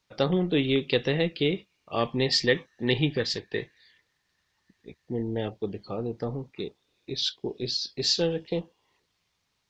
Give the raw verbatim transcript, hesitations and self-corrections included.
करता हूँ तो ये कहता है कि आपने सिलेक्ट नहीं कर सकते। एक मिनट मैं आपको दिखा देता हूँ कि इसको इस इस तरह रखें